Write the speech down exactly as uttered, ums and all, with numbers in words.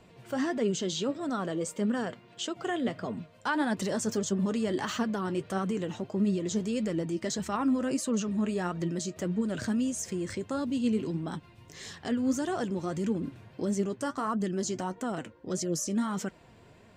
فهذا يشجعنا على الاستمرار. شكرا لكم. أعلنت رئاسة الجمهورية الأحد عن التعديل الحكومي الجديد الذي كشف عنه رئيس الجمهورية عبد المجيد تبون الخميس في خطابه للأمة. الوزراء المغادرون: وزير الطاقة عبد المجيد عطار، وزير الصناعة